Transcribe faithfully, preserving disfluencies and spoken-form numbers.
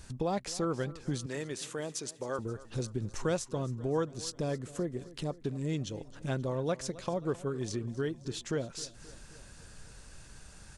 black servant, whose name is Francis Barber, has been pressed on board the Stag frigate Captain Angel, and our lexicographer is in great distress.